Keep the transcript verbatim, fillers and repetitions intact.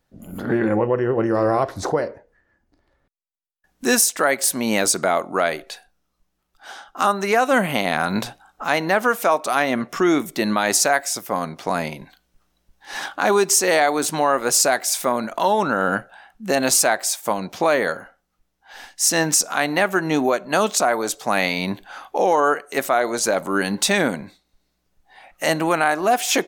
What, what, are your, what are your other options? Quit. This strikes me as about right. On the other hand, I never felt I improved in my saxophone playing. I would say I was more of a saxophone owner than a saxophone player, since I never knew what notes I was playing or if I was ever in tune. And when I left Chicago,